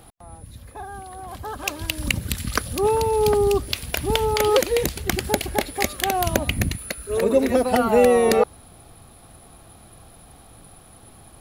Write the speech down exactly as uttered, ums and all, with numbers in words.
조종사 탄생.